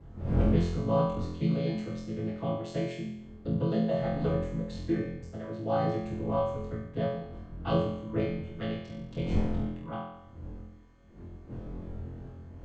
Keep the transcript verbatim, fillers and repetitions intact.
When Mister Lodge was keenly interested in the conversation, and Belinda had learned from experience that it was wiser to go off with her devil out of the range of any temptation to interrupt.